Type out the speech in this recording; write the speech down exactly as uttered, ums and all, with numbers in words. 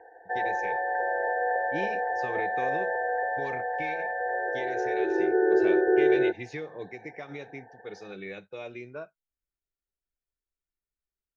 quiere ser. Y sobre todo, ¿por qué quiere ser así? O sea, ¿qué beneficio o qué te cambia a ti tu personalidad toda linda